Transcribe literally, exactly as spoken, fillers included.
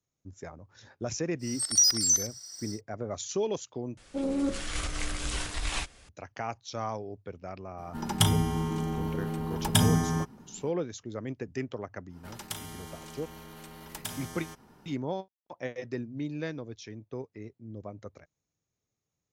anziano. La serie di X-Wing quindi aveva solo scontri tra caccia o per darla contro i crociatori, insomma, solo ed esclusivamente dentro la cabina di pilotaggio. Il primo è del millenovecentonovantatré.